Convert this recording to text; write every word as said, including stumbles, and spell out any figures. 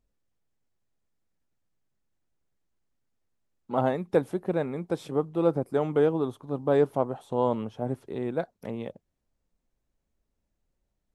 ما هي انت الفكرة ان انت الشباب دولت هتلاقيهم بياخدوا السكوتر بقى يرفع بيه حصان مش عارف ايه، لا هي